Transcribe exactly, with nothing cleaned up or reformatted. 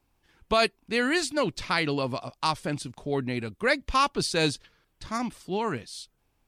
But there is no title of uh, offensive coordinator. Greg Papa says Tom Flores.